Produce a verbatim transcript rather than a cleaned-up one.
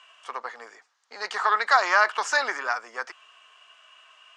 αυτό το παιχνίδι. Είναι και χρονικά, η ΑΕΚ το θέλει δηλαδή, γιατί